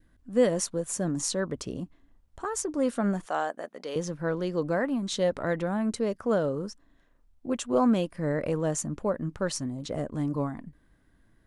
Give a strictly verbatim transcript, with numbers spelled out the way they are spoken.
This with some acerbity, possibly from the thought that the days of her legal guardianship are drawing to a close, which will make her a less important personage at Llangorren.